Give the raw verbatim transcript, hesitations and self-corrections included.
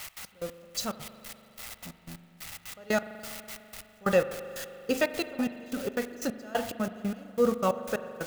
पर्याप्त whatever. Effective communication, effective संचार के मध्य में वो रुकावट पैदा कर